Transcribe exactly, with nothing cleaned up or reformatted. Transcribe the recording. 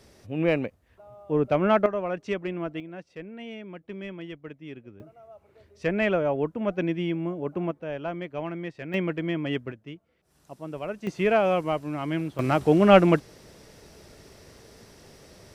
உண்மையான்மை ஒரு தமிழ்நாட்டோட வளர்ச்சி அப்படின்னு பார்த்தீங்கன்னா சென்னையை மட்டுமே மையப்படுத்தி இருக்குது. சென்னையில் ஒட்டுமொத்த நிதியும் ஒட்டுமொத்த எல்லாமே கவனமே சென்னை மட்டுமே மையப்படுத்தி அப்போ அந்த வளர்ச்சி சீராக அமையும்னு சொன்னால் கொங்கு நாடு மட்டும்